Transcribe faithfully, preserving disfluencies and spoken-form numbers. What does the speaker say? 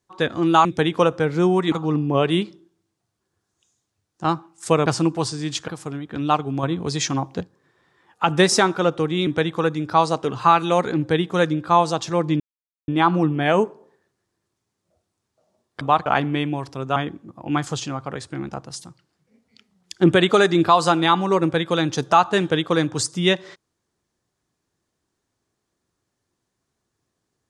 în, în pericole pe râuri, în largul mării, da? Fără ca să nu poți să zici că fără nimic, în largul mării, o zi și o noapte. Adesea în călătorii, în pericole din cauza tâlharilor, în pericole din cauza celor din neamul meu. Barca ai mei mor trădai, a mai fost cineva care a experimentat asta. În pericole din cauza neamurilor, în pericole în cetate, în pericole în pustie.